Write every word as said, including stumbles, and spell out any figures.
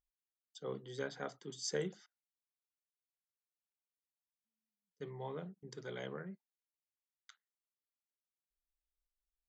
So you just have to save the model into the library.